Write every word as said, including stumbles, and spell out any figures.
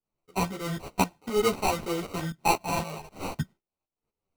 evidence of politicization at all.